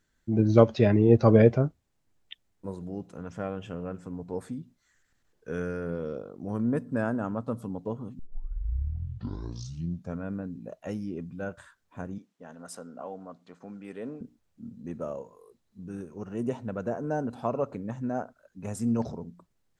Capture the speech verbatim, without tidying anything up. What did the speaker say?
بالظبط، يعني ايه طبيعتها؟ مظبوط، انا فعلا شغال في المطافي. آه، مهمتنا يعني عامة في المطافي جاهزين تماما لأي إبلاغ حريق. يعني مثلا أول ما التليفون بيرن بيبقى اوريدي احنا بدأنا نتحرك إن احنا جاهزين نخرج.